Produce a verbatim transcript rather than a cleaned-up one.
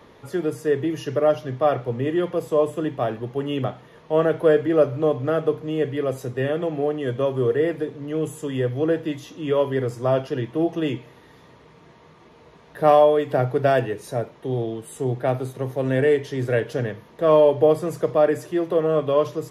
Da se bivši bračni par pomirio, pa su osuli paljbu po njima. Ona koja je bila dno dna dok nije bila sa Dejanom, on ju je doveo red, nju su je Vuletić i ovi razvlačili, tukli, kao i tako dalje. Sad tu su katastrofalne reči izrečene. Kao bosanska Paris Hilton, ona došla